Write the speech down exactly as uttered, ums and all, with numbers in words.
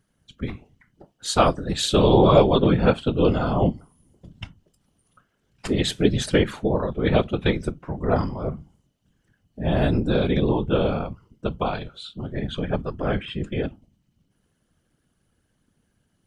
It's pretty sadly. So uh, what do we have to do now? It's pretty straightforward. We have to take the programmer and uh, reload the, the BIOS. Okay, so we have the BIOS chip here.